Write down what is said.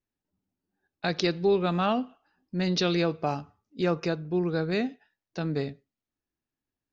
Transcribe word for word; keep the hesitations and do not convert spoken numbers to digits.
A qui et vulga mal, menja-li el pa, i al que et vulga bé, també.